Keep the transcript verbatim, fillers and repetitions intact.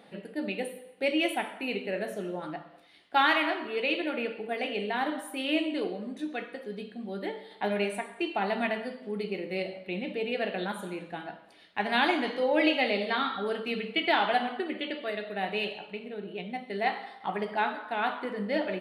இதுக்கு மிக பெரிய சக்தி இருக்கிறத சொல்லுவாங்க. காரணம், இறைவனுடைய புகழை எல்லாரும் சேர்ந்து ஒன்றுபட்டு துதிக்கும் போது அதனுடைய சக்தி பல மடங்கு கூடுகிறது அப்படின்னு பெரியவர்கள்லாம் சொல்லியிருக்காங்க. அதனால இந்த தோழிகள் எல்லாம் ஒருத்தையை விட்டுட்டு அவளை மட்டும் விட்டுட்டு போயிடக்கூடாதே அப்படிங்கிற ஒரு எண்ணத்துல அவளுக்காக காத்திருந்து அவளை